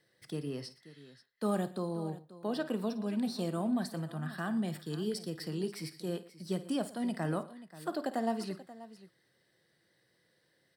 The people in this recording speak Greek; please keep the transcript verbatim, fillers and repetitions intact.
ευκαιρίες. Τώρα το, το πώς ακριβώς μπορεί να χαιρόμαστε με το να χάνουμε ευκαιρίες και εξελίξεις και γιατί αυτό είναι καλό, θα το καταλάβεις λίγο.